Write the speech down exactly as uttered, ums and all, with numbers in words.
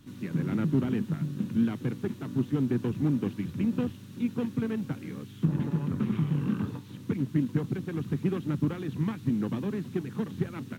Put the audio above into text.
de la naturaleza, la perfecta fusión de dos mundos distintos y complementarios. Springfield te ofrece los tejidos naturales más innovadores que mejor se adaptan.